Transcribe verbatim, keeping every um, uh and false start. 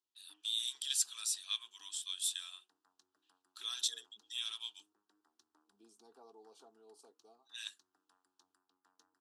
Bir İngiliz klasiği abi bu Rolls Royce ya. Kraliçenin bindiği araba bu. Biz ne kadar ulaşamıyor olsak da.